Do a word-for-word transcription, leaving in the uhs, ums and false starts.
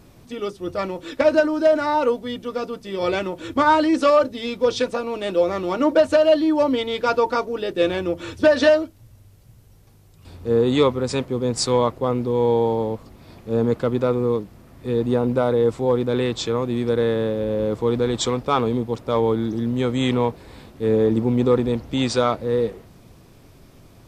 Tutti lo sfruttano, che del denaro qui gioca tutti volano, ma i sordi coscienza non ne donano, non pensare gli uomini che tocca con le teneno, specie... Eh, io per esempio penso a quando eh, mi è capitato eh, di andare fuori da Lecce, no? Di vivere fuori da Lecce lontano, io mi portavo il, il mio vino, eh, i pomidori di Pisa e